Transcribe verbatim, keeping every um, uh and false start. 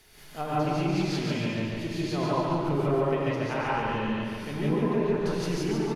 Uh, T C C, just, you know, help prove everything to happen. And we were going to